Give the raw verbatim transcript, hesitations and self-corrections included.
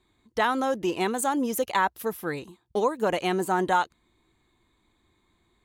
Download the Amazon Music app for free or go to amazon dot com.